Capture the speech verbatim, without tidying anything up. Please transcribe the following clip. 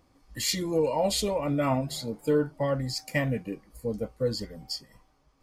She will also announce the third party's candidate for the presidency.